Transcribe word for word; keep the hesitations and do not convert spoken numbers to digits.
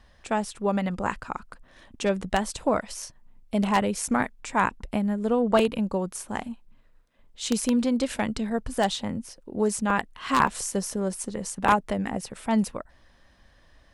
dressed woman in Black Hawk drove the best horse and had a smart trap and a little white and gold sleigh. She seemed indifferent to her possessions, was not half so solicitous about them as her friends were.